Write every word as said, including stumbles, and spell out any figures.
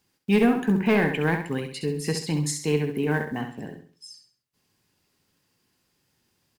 You don't compare directly to existing state-of-the-art methods.